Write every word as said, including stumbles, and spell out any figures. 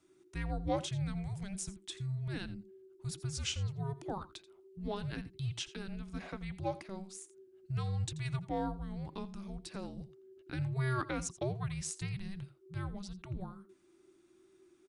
They were watching the movements of two men, whose positions were apart, one at each end of the heavy blockhouse, known to be the bar room of the hotel, and where, as already stated, there was a door.